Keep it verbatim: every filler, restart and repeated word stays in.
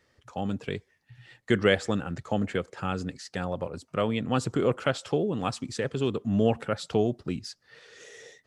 commentary. Good wrestling, and the commentary of Taz and Excalibur is brilliant. Wants to put over Chris Toll in last week's episode. More Chris Toll, please.